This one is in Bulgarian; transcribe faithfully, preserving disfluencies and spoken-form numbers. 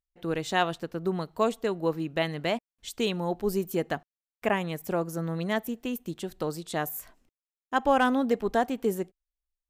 решаващата дума кой ще оглави БНБ ще има опозицията. Крайният срок за номинациите изтича в този час. А по-рано депутатите